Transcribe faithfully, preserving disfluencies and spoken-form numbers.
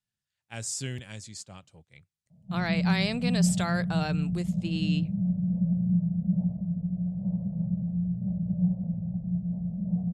as soon as you start talking. All right. I am going to start um, with the...